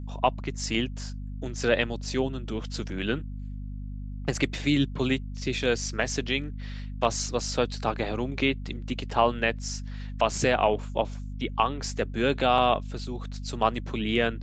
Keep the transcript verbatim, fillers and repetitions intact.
abgezielt unsere Emotionen durchzuwühlen. Es gibt viel politisches Messaging, was, was heutzutage herumgeht im digitalen Netz, was sehr auf, auf die Angst der Bürger versucht zu manipulieren,